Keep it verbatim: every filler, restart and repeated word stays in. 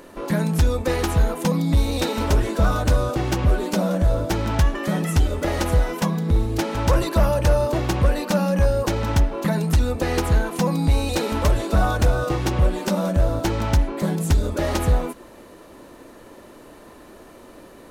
Can't do better for me. Holy God, oh, Holy God, oh. Can't do better for me. Holy God, oh, Holy God, oh. Can't do better for me. Holy God, oh, Holy God, oh. Can't do better.